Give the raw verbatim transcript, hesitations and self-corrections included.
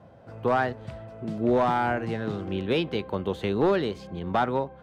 actual Guardianes dos mil veinte con doce goles. Sin embargo,